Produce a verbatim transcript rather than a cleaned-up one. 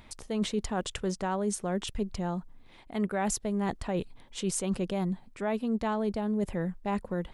The thing she touched was Dolly's large pigtail, and grasping that tight, she sank again, dragging Dolly down with her, backward.